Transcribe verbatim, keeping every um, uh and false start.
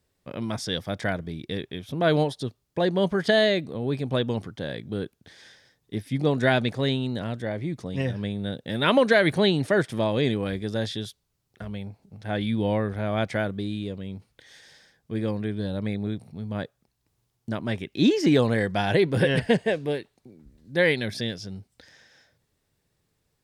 myself. I try to be. If somebody wants to play bumper tag, well, we can play bumper tag. But if you're going to drive me clean, I'll drive you clean. Yeah. I mean, uh, and I'm going to drive you clean, first of all, anyway, because that's just, I mean, how you are, how I try to be. I mean, we're going to do that. I mean, we we might not make it easy on everybody, but yeah. but there ain't no sense in